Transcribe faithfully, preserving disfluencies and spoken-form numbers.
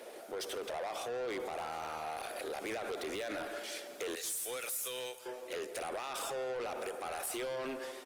vuestro trabajo y para la vida cotidiana. El esfuerzo, el trabajo, la preparación